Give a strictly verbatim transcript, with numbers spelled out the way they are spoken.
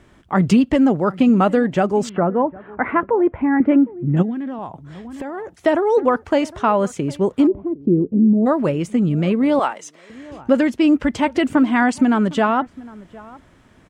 Are deep in the working mother juggle struggle, or happily parenting no one at all? Federal workplace policies will impact you in more ways than you may realize. Whether it's being protected from harassment on the job,